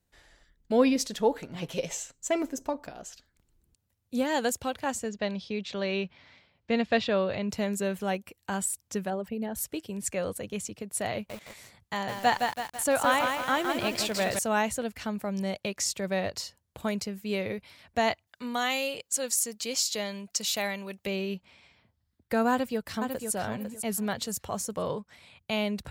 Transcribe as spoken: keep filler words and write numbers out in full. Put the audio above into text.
more used to talking, I guess. Same with this podcast. Yeah, this podcast has been hugely beneficial in terms of like us developing our speaking skills, I guess you could say. Uh, but, but, but so, so I, I'm, I'm an extrovert, extrovert, so I sort of come from the extrovert point of view. But my sort of suggestion to Sharon would be go out of your comfort, out of your zone comfort as much as possible and